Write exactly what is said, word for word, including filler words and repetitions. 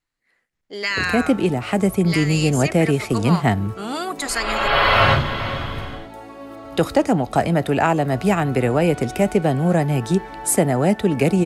الكاتب إلى حدث ديني وتاريخي هام. تختتم قائمة الأعلى مبيعاً برواية الكاتبة نورة ناجي سنوات الجري